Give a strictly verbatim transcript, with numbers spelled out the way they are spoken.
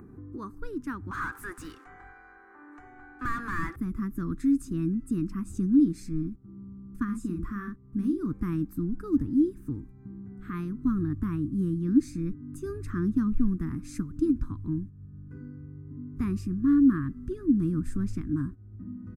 我会照顾好自己。妈妈在她走之前检查行李时，发现她没有带足够的衣服，还忘了带野营时经常要用的手电筒。但是妈妈并没有说什么，